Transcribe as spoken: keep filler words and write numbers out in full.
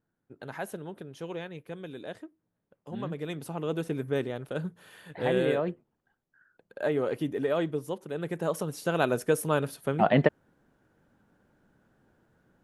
انا حاسس ان ممكن شغله يعني يكمل للاخر. هما امم مجالين بصراحه لغايه دلوقتي اللي في بالي يعني فاهم. هل الاي آه، اي؟ ايوه اكيد الاي اي بالظبط، لانك انت اصلا هتشتغل على الذكاء الصناعي نفسه اه فاهمني. انت